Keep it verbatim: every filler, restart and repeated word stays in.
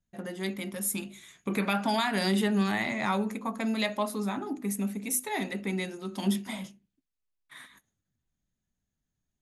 década de oitenta assim. Porque batom laranja não é algo que qualquer mulher possa usar, não, porque senão fica estranho, dependendo do tom de pele.